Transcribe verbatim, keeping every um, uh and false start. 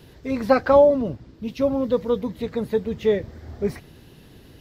Exact ca omul. Nici omul nu dă producție când se duce